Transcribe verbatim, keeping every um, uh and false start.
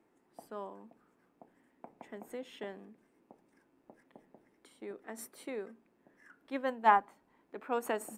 So transition to S two, given that the process